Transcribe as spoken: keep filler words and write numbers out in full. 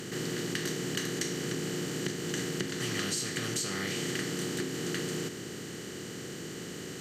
Hang on a second, I'm sorry.